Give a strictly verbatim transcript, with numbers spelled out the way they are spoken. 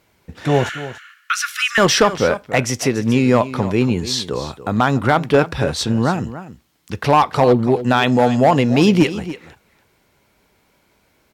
Go on. As a female shopper exited a New York convenience store, a man grabbed her purse and ran. The clerk called nine one one immediately.